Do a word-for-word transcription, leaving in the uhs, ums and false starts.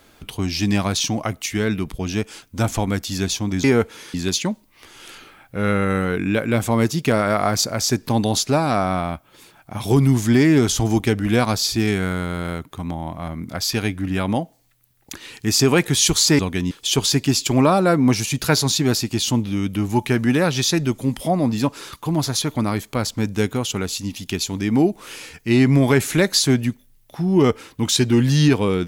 notre génération actuelle de projets d'informatisation des organisations. Euh, l'informatique a, a, a cette tendance-là à, à renouveler son vocabulaire assez, euh, comment, assez régulièrement. Et c'est vrai que sur ces, sur ces questions-là, là, moi je suis très sensible à ces questions de, de vocabulaire. J'essaie de comprendre en disant comment ça se fait qu'on n'arrive pas à se mettre d'accord sur la signification des mots. Et mon réflexe, du coup, euh, donc c'est de lire euh,